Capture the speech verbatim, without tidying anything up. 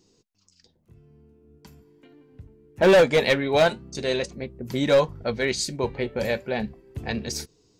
Hello again everyone. Today let's make the video a very simple paper airplane, and it's